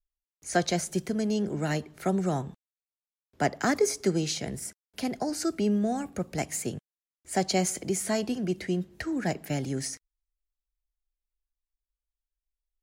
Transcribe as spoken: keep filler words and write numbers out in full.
such as determining right from wrong. But other situations can also be more perplexing, such as deciding between two right values.